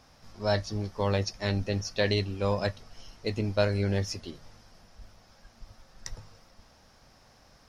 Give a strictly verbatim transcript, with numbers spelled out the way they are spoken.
Vassar College and then studied law at Edinburgh University.